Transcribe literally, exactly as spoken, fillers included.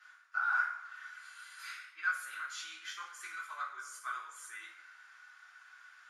Tá. Iracema, te estou conseguindo falar coisas para você.